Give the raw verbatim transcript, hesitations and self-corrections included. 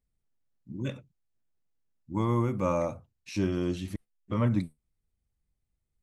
Ouais, ouais, ouais, ouais, bah, je- j'ai fait pas mal de